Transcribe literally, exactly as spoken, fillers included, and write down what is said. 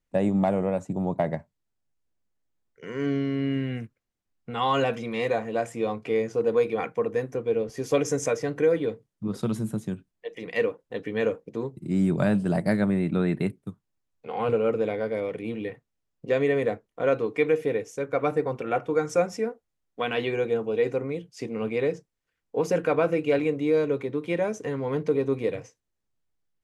Hay un mal olor así como caca. Mm, no, la primera, el ácido, aunque eso te puede quemar por dentro, pero si es solo sensación, creo yo. Digo, solo sensación. El primero, el primero. ¿Y tú? Y igual el de la caca me lo detesto. No, el olor de la caca es horrible. Ya, mira, mira. Ahora tú, ¿qué prefieres? ¿Ser capaz de controlar tu cansancio? Bueno, yo creo que no podrías dormir si no lo quieres. O ser capaz de que alguien diga lo que tú quieras en el momento que tú quieras.